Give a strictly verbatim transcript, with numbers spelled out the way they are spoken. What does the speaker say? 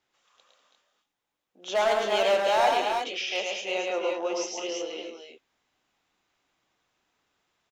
Джанни Родари, путешествие голубой стрелы.